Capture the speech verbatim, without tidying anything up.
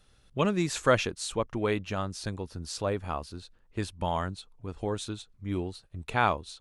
One of these freshets swept away John Singleton's slave houses, his barns with horses, mules, and cows.